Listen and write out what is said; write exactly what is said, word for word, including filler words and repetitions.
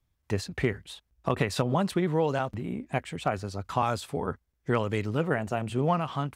disappears. Okay, so once we've ruled out the exercise as a cause for your elevated liver enzymes, we want to hunt